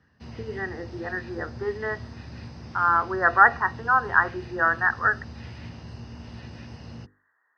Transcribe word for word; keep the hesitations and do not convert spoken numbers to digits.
Fusion is the energy of business. Uh, we are broadcasting on the I B G R network.